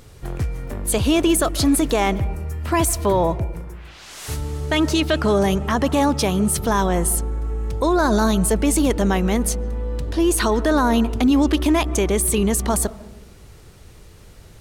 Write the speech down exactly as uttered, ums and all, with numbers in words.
To hear these options again, press four. Thank you for calling Abigail Janes Flowers. All our lines are busy at the moment. Please hold the line and you will be connected as soon as possible.